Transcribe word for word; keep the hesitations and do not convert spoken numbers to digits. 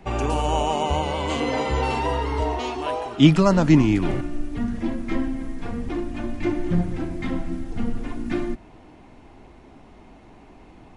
Igla na vinilu.